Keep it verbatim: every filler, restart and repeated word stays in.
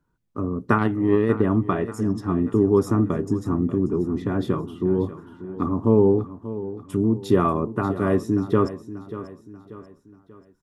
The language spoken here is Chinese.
呃，大约两百字长度或三百字长度的武侠小说，然后主角大概是叫